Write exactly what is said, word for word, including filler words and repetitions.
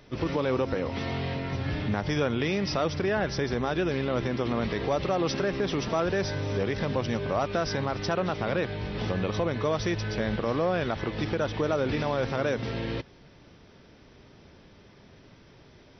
El fútbol europeo. Nacido en Linz, Austria, el seis de mayo de mil novecientos noventa y cuatro, a los trece sus padres, de origen bosnio-croata, se marcharon a Zagreb, donde el joven Kovačić se enroló en la fructífera escuela del Dinamo de Zagreb.